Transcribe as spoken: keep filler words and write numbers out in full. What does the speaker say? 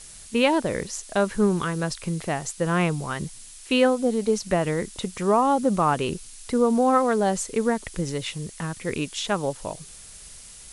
The others, of whom I must confess that I am one, feel that it is better to draw the body to a more or less erect position after each shovelful.